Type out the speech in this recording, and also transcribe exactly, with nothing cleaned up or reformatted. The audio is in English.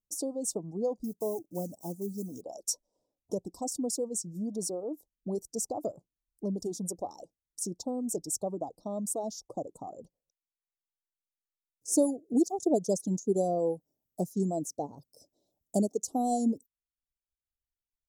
service from real people whenever you need it. Get the customer service you deserve with Discover. Limitations apply. See terms at discover.com slash credit card. So we talked about Justin Trudeau a few months back, and at the time,